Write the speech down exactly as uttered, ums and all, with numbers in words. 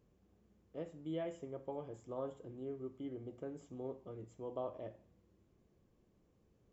S B I Singapore has launched a new rupee remittance mode on its mobile app